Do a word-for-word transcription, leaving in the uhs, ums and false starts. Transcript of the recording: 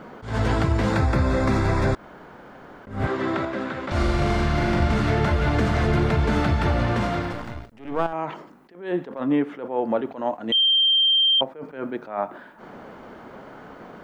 Joliba T V jabarani filɛbaw Mali kɔnɔ ani fɛn fɛn bɛ ka